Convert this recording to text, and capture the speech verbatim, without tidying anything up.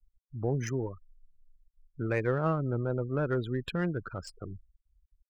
bonjour. Later on, the men of letters returned the custom,